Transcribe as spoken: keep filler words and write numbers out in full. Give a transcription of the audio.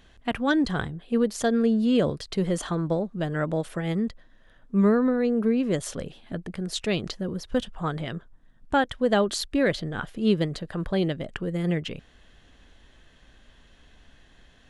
At one time he would suddenly yield to his humble, venerable friend, murmuring grievously at the constraint that was put upon him, but without spirit enough even to complain of it with energy.